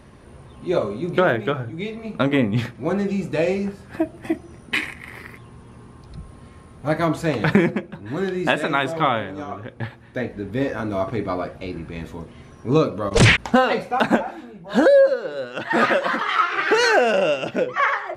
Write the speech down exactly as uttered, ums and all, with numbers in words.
Yo, you get go ahead, me? Go ahead. You get me? I'm getting you. One of these days, like I'm saying, one of these That's days, a nice bro, car. Thank the vent. I know I paid about like eighty bands for it. Look, bro. Hey, stop me, bro.